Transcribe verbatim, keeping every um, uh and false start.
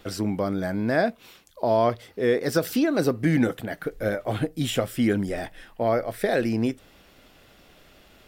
univerzumban lenne. A, ez a film, ez a bűnöknek a, is a filmje. A, a Fellini